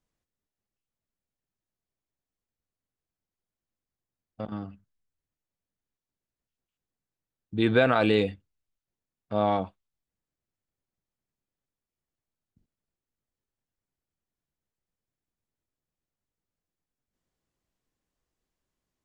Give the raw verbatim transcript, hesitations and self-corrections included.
اه، بيبان عليه. اه.